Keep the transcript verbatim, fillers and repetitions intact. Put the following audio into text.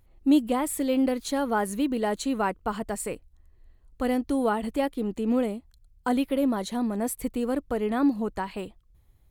मी gas सिलिंडरच्या वाजवी बिलाची वाट पाहत असे, परंतु वाढत्या किंमतीमुळे अलीकडे माझ्या मनःस्थितीवर परिणाम होत आहे.